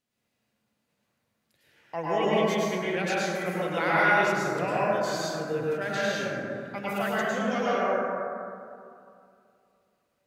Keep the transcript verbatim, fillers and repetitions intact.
Our world needs to be rescued from the lies, the darkness, the depression, and the fact that you are